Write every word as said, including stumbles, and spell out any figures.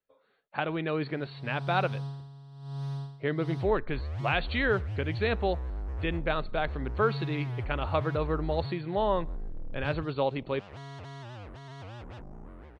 How do we know he's going to snap out of it here moving forward? Because last year, good example, didn't bounce back from adversity. It kind of hovered over him all season long, and as a result, he played